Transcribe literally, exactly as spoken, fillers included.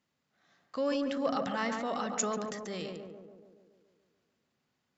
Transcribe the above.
Going to apply for a job today.